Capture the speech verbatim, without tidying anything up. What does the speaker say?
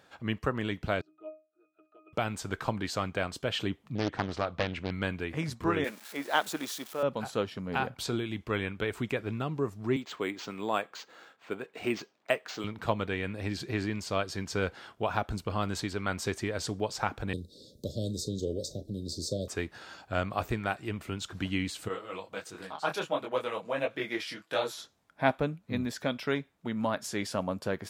I mean, Premier League players have got, have got the banter, the comedy sign down, especially newcomers like Benjamin Mendy. He's brilliant. He's absolutely superb on social media. Absolutely brilliant. But if we get the number of retweets and likes for the, his excellent comedy and his his insights into what happens behind the scenes at Man City as to what's happening behind the scenes or what's happening in society, um, I think that influence could be used for a lot better things. I just wonder whether or not when a big issue does happen in this country, we might see someone take a